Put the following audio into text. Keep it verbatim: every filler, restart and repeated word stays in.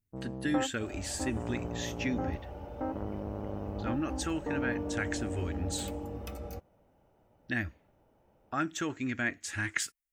To do so is simply stupid. So I'm not talking about tax avoidance. Now, I'm talking about tax